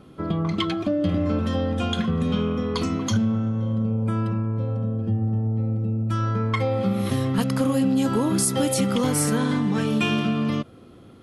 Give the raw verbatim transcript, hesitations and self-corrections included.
Открой мне, Господи, глаза мои.